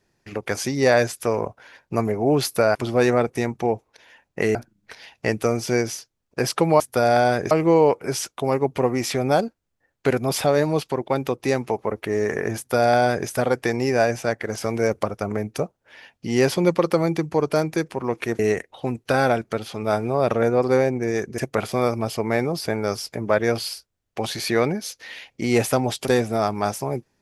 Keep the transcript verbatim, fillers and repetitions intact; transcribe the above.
lo que hacía, esto no me gusta, pues va a llevar tiempo. eh, entonces, es como hasta es algo, es como algo provisional, pero no sabemos por cuánto tiempo, porque está, está retenida esa creación de departamento. Y es un departamento importante por lo que eh, juntar al personal, ¿no? Alrededor deben de, de ser personas más o menos en las, en varias posiciones, y estamos tres nada más, ¿no?